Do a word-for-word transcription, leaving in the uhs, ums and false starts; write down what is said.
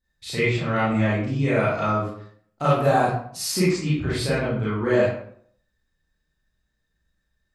Conversation around the idea of of that sixty percent of the risk